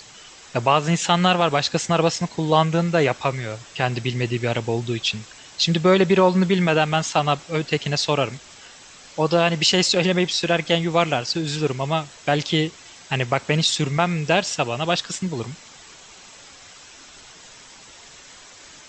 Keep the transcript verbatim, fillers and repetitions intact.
Ya bazı insanlar var başkasının arabasını kullandığında yapamıyor. Kendi bilmediği bir araba olduğu için. Şimdi böyle biri olduğunu bilmeden ben sana ötekine sorarım. O da hani bir şey söylemeyip sürerken yuvarlarsa üzülürüm ama belki hani bak ben hiç sürmem derse bana başkasını bulurum.